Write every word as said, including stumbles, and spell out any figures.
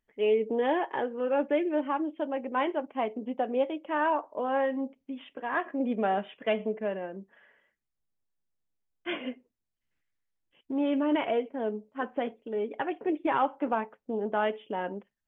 reden, ne? Also da sehen wir, haben schon mal Gemeinsamkeiten, Südamerika und die Sprachen, die wir sprechen können. Nee, meine Eltern tatsächlich. Aber ich bin hier aufgewachsen in Deutschland.